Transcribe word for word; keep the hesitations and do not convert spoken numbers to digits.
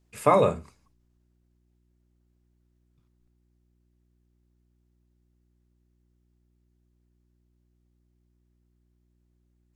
Fala.